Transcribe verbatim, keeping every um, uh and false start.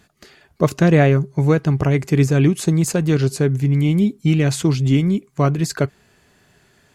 Повторяю, в этом проекте резолюции не содержится обвинений или осуждений в адрес как